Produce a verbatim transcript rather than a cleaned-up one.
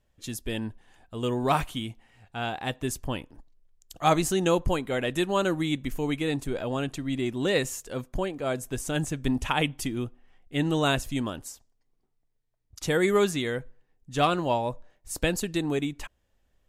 which has been a little rocky uh, at this point. Obviously, no point guard. I did want to read, before we get into it, I wanted to read a list of point guards the Suns have been tied to in the last few months. Terry Rozier, John Wall, Spencer Dinwiddie,